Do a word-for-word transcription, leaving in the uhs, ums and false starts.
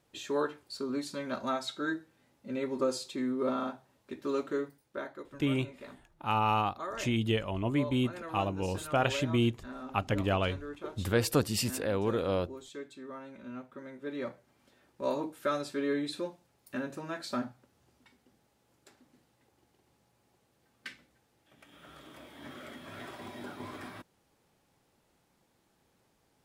short, so loosening that last screw enabled us to uh, get the loco back up and running again. A či ide o nový beat, alebo starší beat a tak ďalej. dvestotisíc eur. Uh... Well, I hope you found this video useful, and until next time.